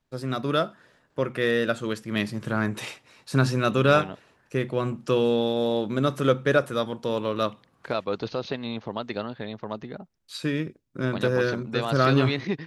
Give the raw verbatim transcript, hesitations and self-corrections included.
esa asignatura porque la subestimé, sinceramente. Es una asignatura Bueno, que cuanto menos te lo esperas te da por todos los lados. claro, pero tú estás en informática, ¿no? Ingeniería informática. Sí, en, Coño, pues te- em- en tercer demasiado año. bien,